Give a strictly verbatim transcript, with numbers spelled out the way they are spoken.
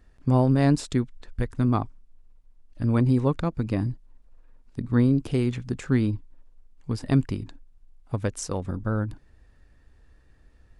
Mole Man stooped to pick them up, and when he looked up again, the green cage of the tree was emptied of its silver bird.